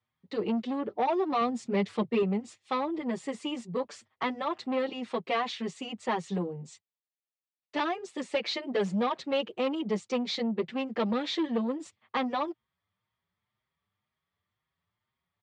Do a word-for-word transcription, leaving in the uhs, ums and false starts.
to include all amounts made for payments found in assessee's books and not merely for cash receipts as loans. Times the section does not make any distinction between commercial loans and non